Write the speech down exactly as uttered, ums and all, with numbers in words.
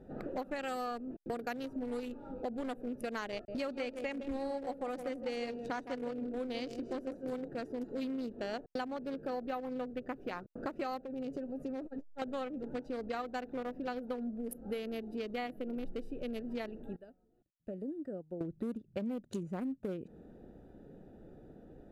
oferă organismului o bună funcționare. Eu, de exemplu, o folosesc de șase luni bune și pot să spun că sunt uimită la modul că o beau în loc de cafea. Cafeaua pe mine cel puțin mă face să dorm după ce o beau, dar clorofila îți dă un boost de energie, de aia se numește și energia lichidă. Pe lângă băuturi energizante